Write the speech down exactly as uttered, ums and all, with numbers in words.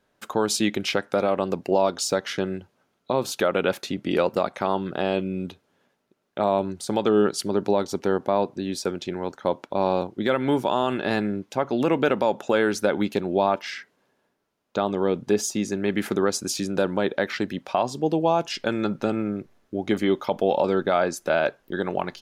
Of course, you can check that out on the blog section of scout at f t b l dot com, and um, some other some other blogs up there about the U seventeen World Cup. Uh, we got to move on and talk a little bit about players that we can watch down the road this season, maybe for the rest of the season, that might actually be possible to watch, and then we'll give you a couple other guys that you're going to want to